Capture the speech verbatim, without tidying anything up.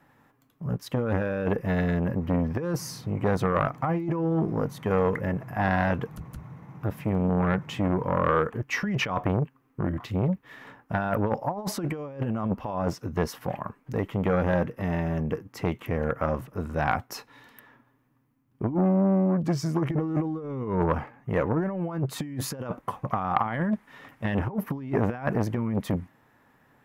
Let's go ahead and do this. You guys are idle. Let's go and add a few more to our tree chopping routine. Uh, we'll also go ahead and unpause this farm. They can go ahead and take care of that. Ooh, this is looking a little low. Yeah, we're going to want to set up uh, iron, and hopefully that is going to